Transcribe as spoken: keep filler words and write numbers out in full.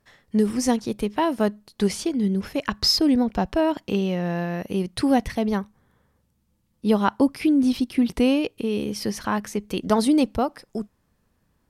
Ne vous inquiétez pas, votre dossier ne nous fait absolument pas peur et, euh, et tout va très bien. Il n'y aura aucune difficulté et ce sera accepté. Dans une époque où